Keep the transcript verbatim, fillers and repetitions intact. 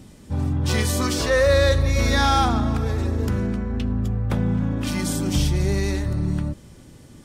Jisusheni Yahweh, Jisusheni.